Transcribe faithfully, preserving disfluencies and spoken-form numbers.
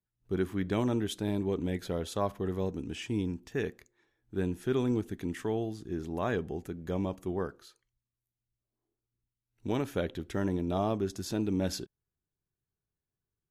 But if we don't understand what makes our software development machine tick, then fiddling with the controls is liable to gum up the works. One effect of turning a knob is to send a message.